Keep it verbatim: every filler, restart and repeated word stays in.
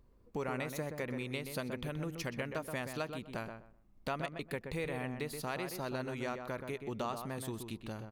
ਪੁਰਾਣੇ ਸਹਿਕਰਮੀ ਨੇ ਸੰਗਠਨ ਨੂੰ ਛੱਡਣ ਦਾ ਫੈਸਲਾ ਕੀਤਾ ਤਾਂ ਮੈਂ ਇਕੱਠੇ ਰਹਿਣ ਦੇ ਸਾਰੇ ਸਾਲਾਂ ਨੂੰ ਯਾਦ ਕਰਕੇ ਉਦਾਸ ਮਹਿਸੂਸ ਕੀਤਾ।